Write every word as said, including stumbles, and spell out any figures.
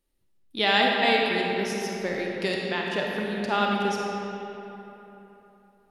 Yeah, I I agree that this is a very good matchup for Utah because